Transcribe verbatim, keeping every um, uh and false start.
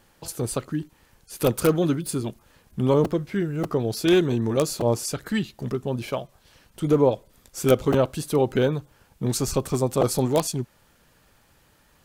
c'est un circuit. C'est un très bon début de saison. Nous n'aurions pas pu mieux commencer, mais Imola sera un circuit complètement différent. Tout d'abord, c'est la première piste européenne, donc ça sera très intéressant de voir si nous...